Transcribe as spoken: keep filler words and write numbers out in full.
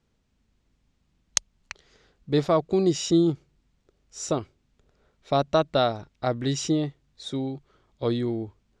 Befa kuni si san fa tata a bli sian su oyu